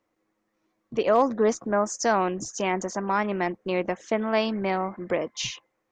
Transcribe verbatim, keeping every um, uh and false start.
The old gristmill stone stands as a monument near the Finlay Mill Bridge.